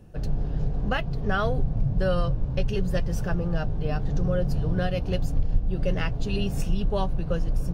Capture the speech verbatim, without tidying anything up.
But now the eclipse that is coming up day after tomorrow, it's lunar eclipse. You can actually sleep off because it's